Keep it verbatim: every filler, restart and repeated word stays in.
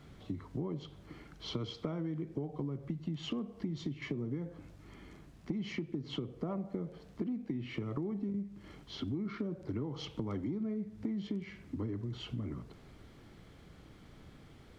Их войск составили около пятисот тысяч человек, тысяча пятьсот танков, три тысячи орудий, свыше трех с половиной тысяч боевых самолетов.